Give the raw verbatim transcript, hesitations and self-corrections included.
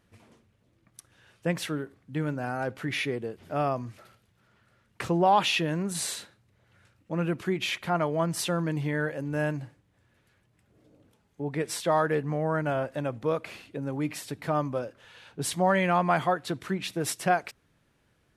Thanks for doing that. I appreciate it. Um, Colossians, wanted to preach kind of one sermon here, and then we'll get started more in a in a book in the weeks to come. But this morning, on my heart to preach this text.